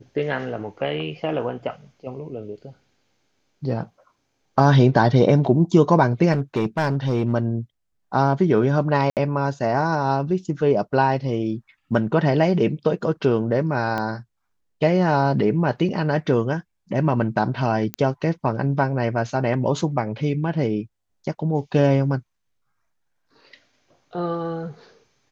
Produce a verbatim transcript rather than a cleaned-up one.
Tiếng Anh là một cái khá là quan trọng trong lúc làm việc đó. Dạ. Ờ, hiện tại thì em cũng chưa có bằng tiếng Anh kịp á anh, thì mình ờ, ví dụ như hôm nay em ờ, sẽ ờ, viết xê vê apply thì mình có thể lấy điểm TOEIC ở trường để mà cái ờ, điểm mà tiếng Anh ở trường á, để mà mình tạm thời cho cái phần Anh văn này và sau này em bổ sung bằng thêm á, thì chắc cũng ok không anh? Ờ,